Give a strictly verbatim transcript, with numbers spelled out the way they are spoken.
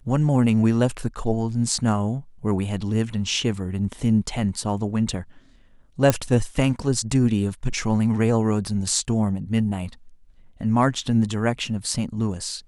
One morning we left the cold and snow, where we had lived and shivered in thin tents all the winter, left the thankless duty of patrolling railroads in the storm at midnight, and marched in the direction of Saint Louis.